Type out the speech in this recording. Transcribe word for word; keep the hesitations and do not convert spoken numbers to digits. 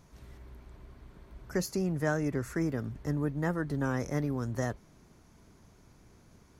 Christine valued her freedom and would never deny anyone that